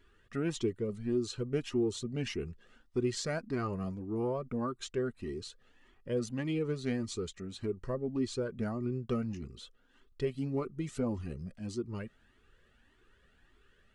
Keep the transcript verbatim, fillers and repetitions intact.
Characteristic of his habitual submission that he sat down on the raw, dark staircase, as many of his ancestors had probably sat down in dungeons, taking what befell him as it might.